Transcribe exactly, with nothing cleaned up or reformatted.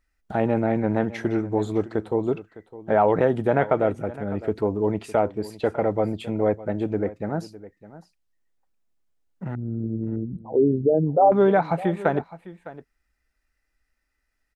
Aynen aynen, hem çürür bozulur kötü olur. Ya oraya gidene kadar zaten hani kötü olur. on iki saat ve sıcak arabanın içinde o et bence de beklemez. Hmm, o yüzden daha böyle hafif hani